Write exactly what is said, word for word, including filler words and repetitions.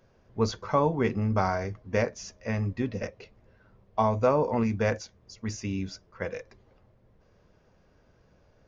was co-written by Betts and Dudek, although only Betts receives credit.